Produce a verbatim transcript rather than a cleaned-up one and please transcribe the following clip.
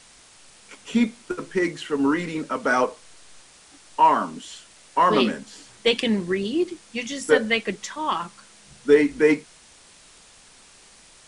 keep the pigs from reading about arms, armaments. Wait, they can read? You just said the, they could talk. They, they,